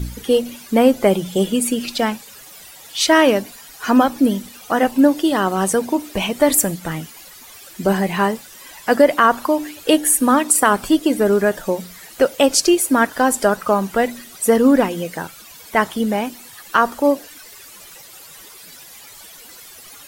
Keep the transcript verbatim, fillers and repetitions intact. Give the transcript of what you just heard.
के नए तरीके ही सीख जाएं। शायद हम अपनी और अपनों की आवाज़ों को बेहतर सुन पाएं। बहरहाल, अगर आपको एक स्मार्ट साथी की ज़रूरत हो तो H T Smartcast dot com पर ज़रूर आइएगा, ताकि मैं आपको